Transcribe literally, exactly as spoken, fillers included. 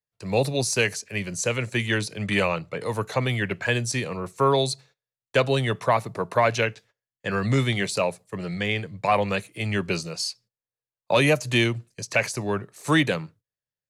to multiple six and even seven figures and beyond by overcoming your dependency on referrals, doubling your profit per project, and removing yourself from the main bottleneck in your business. All you have to do is text the word FREEDOM